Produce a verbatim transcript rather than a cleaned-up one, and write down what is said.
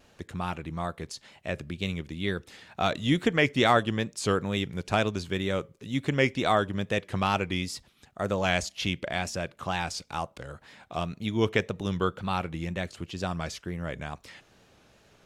the commodity markets at the beginning of the year. Uh, you could make the argument, certainly in the title of this video, you could make the argument that commodities are the last cheap asset class out there. Um, you look at the Bloomberg Commodity Index, which is on my screen right now.